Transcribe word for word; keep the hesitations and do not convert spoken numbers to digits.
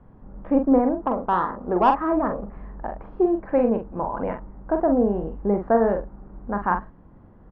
ทรีทเมนต์ต่างๆหรือว่าถ้าอย่างที่คลินิกหมอเนี่ยก็จะมีเลเซอร์นะคะ